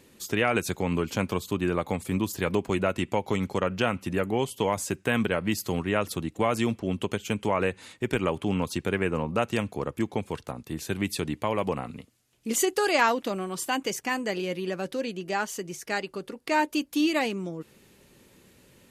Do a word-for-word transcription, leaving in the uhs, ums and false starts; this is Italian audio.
Secondo il centro studi della Confindustria, dopo i dati poco incoraggianti di agosto, a settembre ha visto un rialzo di quasi un punto percentuale e per l'autunno si prevedono dati ancora più confortanti. Il servizio di Paola Bonanni. Il settore auto, nonostante scandali e rilevatori di gas di scarico truccati, tira e molto.